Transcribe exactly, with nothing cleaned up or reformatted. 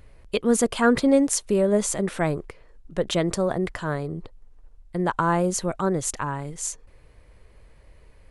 It was a countenance fearless and frank, but gentle and kind, and the eyes were honest eyes.